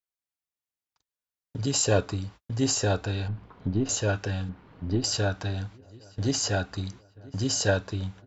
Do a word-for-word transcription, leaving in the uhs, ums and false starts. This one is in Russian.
Десятый, десятое, десятое, десятое, десятый, десятый.